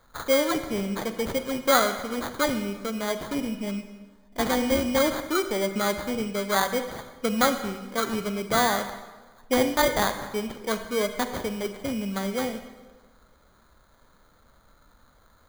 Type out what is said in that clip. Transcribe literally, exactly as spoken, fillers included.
still retained sufficient regard to restrain me from maltreating him, as I made no scruple of maltreating the rabbits, the monkeys, or even the dog, when by accident or through affection they came in my way.